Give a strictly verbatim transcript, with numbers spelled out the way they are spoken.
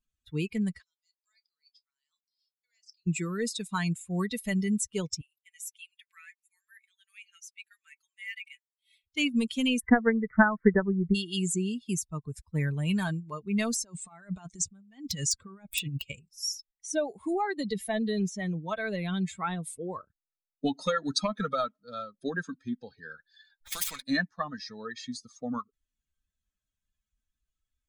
This week in the Comet bribery trial, they're asking jurors to find four defendants guilty in a scheme to bribe former Illinois House Speaker Michael Madigan. Dave McKinney's covering the trial for W B E Z. He spoke with Claire Lane on what we know so far about this momentous corruption case. So who are the defendants and what are they on trial for? Well, Claire, we're talking about uh, four different people here. The first one, Anne Pramaggiore, she's the former